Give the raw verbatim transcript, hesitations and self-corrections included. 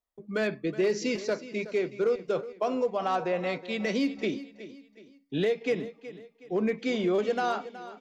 में विदेशी शक्ति के विरुद्ध पंग बना देने की नहीं थी, लेकिन उनकी योजना